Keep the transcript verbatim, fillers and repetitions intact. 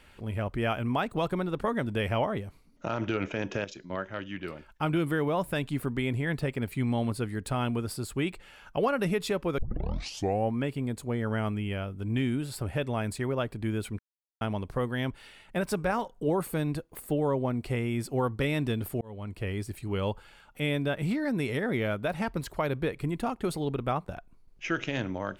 help you out. And Mike, welcome into the program today. How are you? I'm doing fantastic, Mark. How are you doing? I'm doing very well. Thank you for being here and taking a few moments of your time with us this week. I wanted to hit you up with a song making its way around the uh, the news, some headlines here. We like to do this from time on the program, and it's about orphaned four oh one k's or abandoned four oh one k's, if you will. And uh, here in the area, that happens quite a bit. Can you talk to us a little bit about that? Sure can, Mark.